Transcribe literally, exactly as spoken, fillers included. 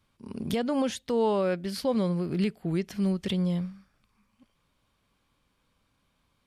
Я думаю, что, безусловно, он ликует внутренне.